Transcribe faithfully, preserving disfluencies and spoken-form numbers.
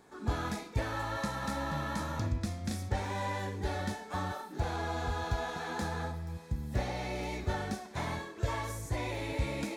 My God, spender of love, favor and blessing.